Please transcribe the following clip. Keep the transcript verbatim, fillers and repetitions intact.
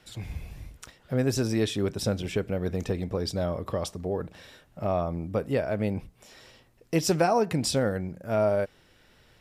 I mean, this is the issue with the censorship and everything taking place now across the board. Um, but yeah, I mean, it's a valid concern. Uh,